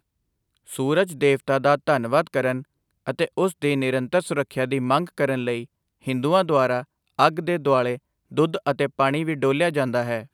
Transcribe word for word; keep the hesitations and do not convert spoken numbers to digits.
ਸੂਰਜ ਦੇਵਤਾ ਦਾ ਧੰਨਵਾਦ ਕਰਨ ਅਤੇ ਉਸ ਦੀ ਨਿਰੰਤਰ ਸੁਰੱਖਿਆ ਦੀ ਮੰਗ ਕਰਨ ਲਈ ਹਿੰਦੂਆਂ ਦੁਆਰਾ ਅੱਗ ਦੇ ਦੁਆਲੇ ਦੁੱਧ ਅਤੇ ਪਾਣੀ ਵੀ ਡੋਲ੍ਹਿਆ ਜਾਂਦਾ ਹੈ।